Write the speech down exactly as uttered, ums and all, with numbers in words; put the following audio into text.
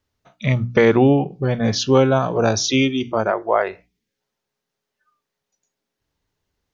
en Perú, Venezuela, Brasil y Paraguay.